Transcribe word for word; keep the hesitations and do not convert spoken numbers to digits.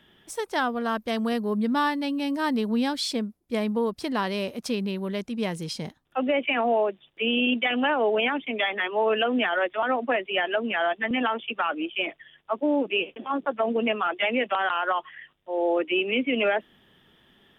စကြဝဠာပြိုင်ပွဲကိုမြန်မာနိုင်ငံကနေဝင်ရောက်ရှင်ပြိုင်ဖို့ဖြစ်လာတဲ့အခြေအနေကိုလည်းသိပြရစီရှင်ဟုတ်ကဲ့ရှင်ဟိုဒီတိုင်ပွဲကိုဝင်ရောက်ရှင်ပြိုင်နိုင်ဖို့လုပ်နေရတော့ကျွန်တော်တို့အဖွဲ့အစည်းကလုပ်နေရတော့နှစ်နှစ်လောက်ရှိပါပြီရှင်အခုဒီ二零一三ခုနှစ်မှာပြိုင်ပြသွားတာကတော့ဟိုဒီ Miss Universe